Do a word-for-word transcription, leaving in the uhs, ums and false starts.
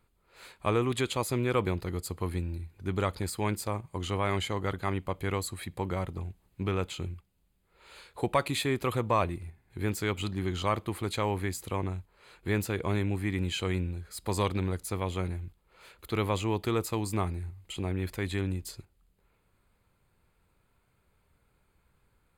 Ale ludzie czasem nie robią tego, co powinni. Gdy braknie słońca, ogrzewają się ogarkami papierosów i pogardą, byle czym. Chłopaki się jej trochę bali. Więcej obrzydliwych żartów leciało w jej stronę. Więcej o niej mówili niż o innych, z pozornym lekceważeniem, które ważyło tyle, co uznanie, przynajmniej w tej dzielnicy.